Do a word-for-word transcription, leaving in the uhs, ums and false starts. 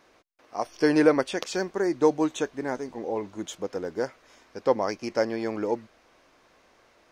After nila ma-check, syempre, double check din natin kung all goods ba talaga. Ito, makikita nyo yung loob.